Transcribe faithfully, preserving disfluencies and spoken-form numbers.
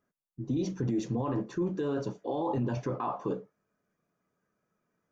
These produce more than two-thirds of all industrial output.